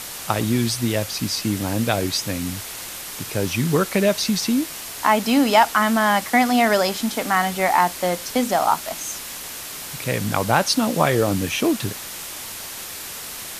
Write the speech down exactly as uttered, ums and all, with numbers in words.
I use the F C C land values thing because you work at F C C? I do, yep. I'm uh, currently a relationship manager at the Tisdale office. Okay, now that's not why you're on the show today.